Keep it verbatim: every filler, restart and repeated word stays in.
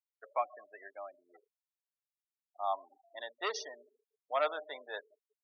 or functions that you're going to use. Um, in addition, one other thing that